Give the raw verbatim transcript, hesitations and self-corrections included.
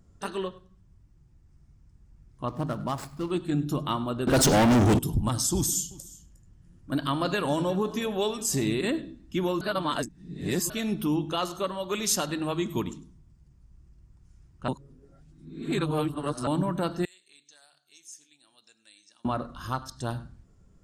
থাকলো। কথাটা বাস্তবে কিন্তু আমাদের কাছে অনুভূত, মাহসুস, মানে আমাদের অনুভূতিও বলছে কি বলতে, কিন্তু কাজকর্মগুলি স্বাধীনভাবেই করি। কোনটাতে এটা এই ফিলিং আমাদের নেই যে আমার হাতটা